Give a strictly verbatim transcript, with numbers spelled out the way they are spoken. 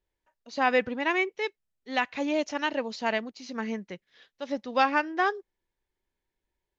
O sea, a ver, primeramente, las calles están a rebosar, hay muchísima gente. Entonces tú vas andando